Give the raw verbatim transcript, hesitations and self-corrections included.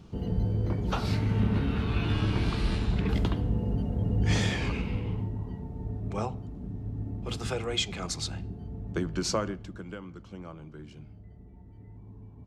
Well, what does the Federation Council say? They've decided to condemn the Klingon invasion.